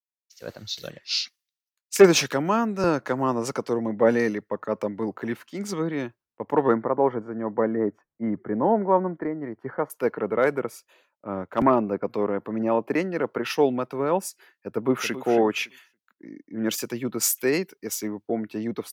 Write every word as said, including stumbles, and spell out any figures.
в этом сезоне. Следующая команда, команда, за которую мы болели, пока там был Клифф Кингсбери. Попробуем продолжить за него болеть и при новом главном тренере. Техас Тек Ред Райдерс. Команда, которая поменяла тренера. Пришел Мэтт Уэллс. Это бывший коуч университета Юта Стейт. Если вы помните, Юта